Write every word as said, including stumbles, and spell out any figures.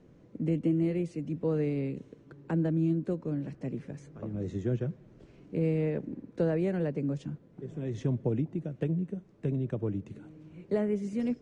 de tener ese tipo de andamiento con las tarifas. ¿Hay una decisión ya? Eh, todavía no la tengo yo. ¿Es una decisión política, técnica, técnica política? Las decisiones